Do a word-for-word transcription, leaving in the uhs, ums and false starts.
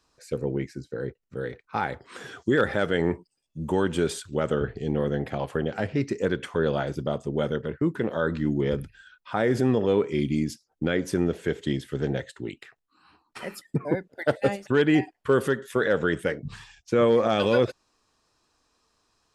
several weeks is very, very high. We are having gorgeous weather in Northern California. I hate to editorialize about the weather, but who can argue with highs in the low eighties, nights in the fifties for the next week? It's pretty, pretty perfect for everything. So uh, Lois